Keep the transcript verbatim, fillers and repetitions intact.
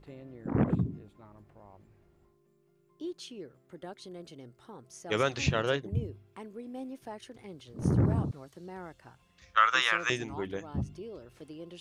ten years is not a problem. Each year, Production Engine and Pump sells new and remanufactured engines throughout North America. Dışarıda yerdeydim böyle.